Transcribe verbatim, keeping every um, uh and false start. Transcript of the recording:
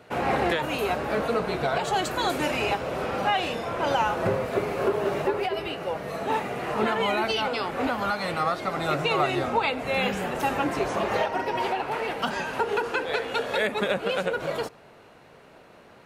tontería. Esto no pica, ¿eh? Eso es todo tontería. Ahí, al lado. La vía de Vigo. Una molaca, una molaca de Navasca ha venido al Nueva York. ¿Qué puente es de San Francisco? ¿Pero por qué me lleva la corriente?